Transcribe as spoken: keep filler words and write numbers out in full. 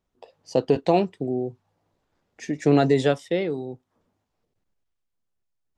Ça te tente ou tu tu en as déjà fait ou?